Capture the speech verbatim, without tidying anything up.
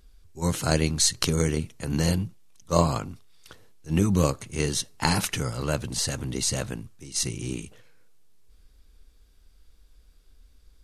warfighting, security, and then gone. The new book is after eleven seventy-seven B C E.